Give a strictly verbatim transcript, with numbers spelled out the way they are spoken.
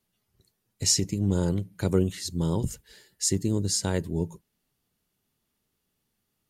A sitting man covering his mouth sitting on the sidewalk